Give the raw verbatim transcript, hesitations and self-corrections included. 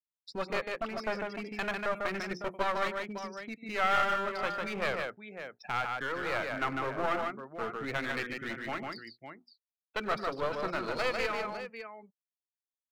Let's look at twenty seventeen N F L Fantasy Football rankings. P P R looks like we have we have Todd Gurley at number one for three hundred eighty-three points. Then Russell Wilson and Le'Veon